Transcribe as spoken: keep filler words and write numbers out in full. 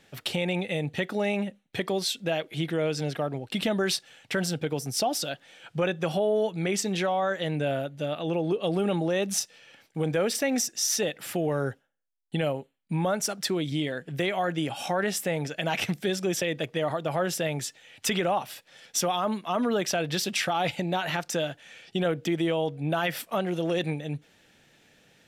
of canning and pickling pickles that he grows in his garden. Well, cucumbers turns into pickles and salsa. But the whole mason jar and the the little aluminum lids, when those things sit for, you know, months up to a year, they are the hardest things, and I can physically say that they are hard, the hardest things to get off. So I'm I'm really excited just to try and not have to, you know, do the old knife under the lid and, and